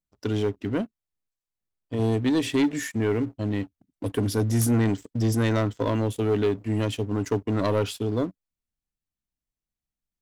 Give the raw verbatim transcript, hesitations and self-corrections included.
Yaptıracak gibi. Ee, bir de şeyi düşünüyorum. Hani atıyorum mesela Disney, Disneyland falan olsa böyle dünya çapında çok bilinen araştırılan.